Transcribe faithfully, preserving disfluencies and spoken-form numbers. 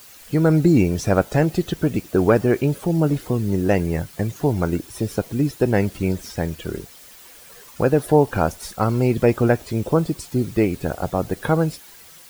Human beings have attempted to predict the weather informally for millennia, and formally since at least the nineteenth century. Weather forecasts are made by collecting quantitative data about the current